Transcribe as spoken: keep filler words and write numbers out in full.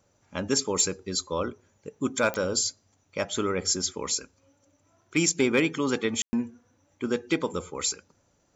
and this forceps is called the Utratus capsulorhexis forceps. Please pay very close attention to the tip of the forceps.